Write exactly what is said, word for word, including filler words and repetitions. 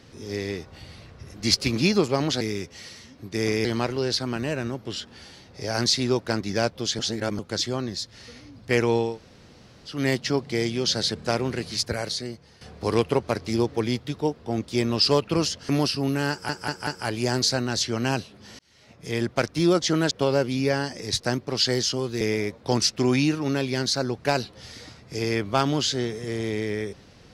eh, distinguidos, vamos a de, de llamarlo de esa manera, ¿no? Pues eh, han sido candidatos en ocasiones, pero es un hecho que ellos aceptaron registrarse por otro partido político con quien nosotros tenemos una a, a, a, alianza nacional. El Partido Acción Nacional todavía está en proceso de construir una alianza local. Eh, vamos... Eh, eh,